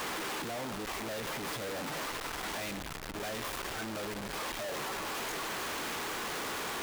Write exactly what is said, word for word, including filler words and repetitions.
love with life which I am, and life unloving all.